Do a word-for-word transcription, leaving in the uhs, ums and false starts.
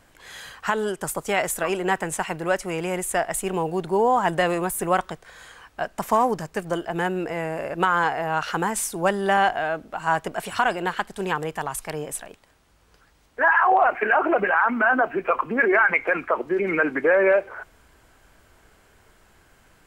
هل تستطيع إسرائيل أنها تنسحب دلوقتي وهي ليها لسه أسير موجود جوه؟ هل ده بيمثل ورقة تفاوض هتفضل أمام مع حماس، ولا هتبقى في حرج أنها حتى تنهي عمليتها العسكرية إسرائيل؟ لا، هو في الأغلب العام أنا في تقديري يعني كان تقديري من البداية